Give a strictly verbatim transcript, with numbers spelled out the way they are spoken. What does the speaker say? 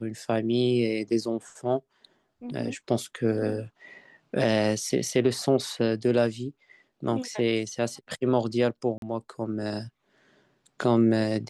une famille et des enfants. Euh, Mhm. je pense que euh, c'est, c'est le sens euh, de la vie. Donc, Exact. c'est, c'est assez primordial pour moi comme, euh, comme euh,